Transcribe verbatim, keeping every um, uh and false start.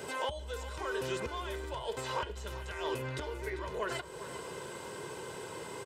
All this carnage is my fault. Hunt him down. Don't be remorseful.